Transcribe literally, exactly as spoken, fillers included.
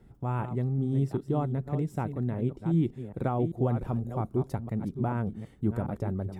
ว่ายังมีสุดยอดนักคณิตศาสตร์คนไหนที่เราควรทำความรู้จักกันอีกบ้างอยู่กับอาจารย์บัญช